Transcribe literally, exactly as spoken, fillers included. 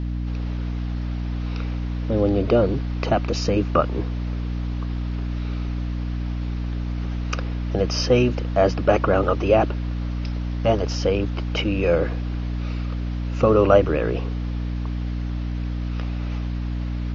And when you're done, tap the save button. And it's saved as the background of the app, and it's saved to your photo library.